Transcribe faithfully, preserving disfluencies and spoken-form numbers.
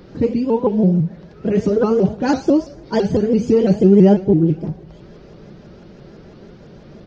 objetivo común: resolver los casos al servicio de la seguridad pública.